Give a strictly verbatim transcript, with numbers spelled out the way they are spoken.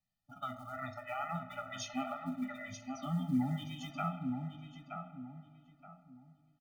dal governo italiano per avvicinarla, per avvicinarla al mondo digitale, mondo digitale, mondo digitale, mondo digitale.